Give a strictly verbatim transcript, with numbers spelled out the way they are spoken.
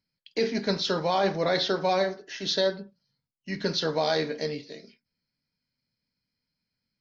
If you can survive what I survived, she said, you can survive anything.